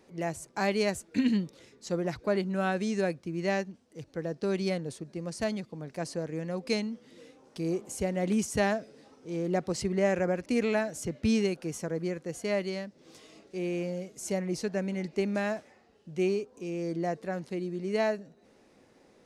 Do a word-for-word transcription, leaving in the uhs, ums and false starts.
Las áreas sobre las cuales no ha habido actividad exploratoria en los últimos años, como el caso de Río Neuquén, que se analiza eh, la posibilidad de revertirla, se pide que se revierta ese área. Eh, se analizó también el tema de eh, la transferibilidad